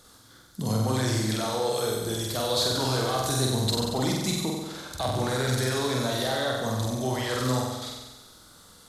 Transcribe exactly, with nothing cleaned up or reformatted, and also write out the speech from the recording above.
Nos hemos legislado, eh, dedicado a hacer los debates de control político, a poner el dedo en la llaga cuando un gobierno